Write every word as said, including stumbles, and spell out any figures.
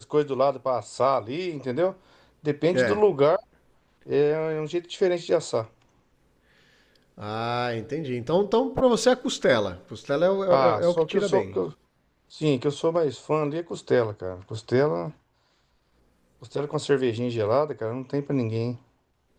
coisas do lado pra assar ali, entendeu? Depende do É. lugar, é, é um jeito diferente de assar. Ah, entendi. Então, então para você é costela. Costela é o, é o- Ah, é o que só que eu tira sou. que bem. eu- Sim, que eu sou mais fã ali é costela, cara. Costela, costela com cervejinha gelada, cara, não tem pra ninguém.